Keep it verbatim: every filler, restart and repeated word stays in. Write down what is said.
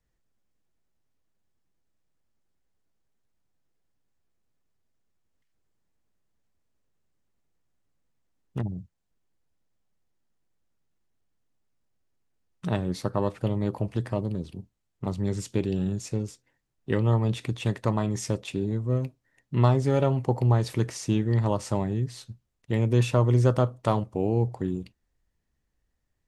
Hum. É, isso acaba ficando meio complicado mesmo. Nas minhas experiências, eu normalmente que tinha que tomar iniciativa, mas eu era um pouco mais flexível em relação a isso. E ainda deixava eles adaptar um pouco e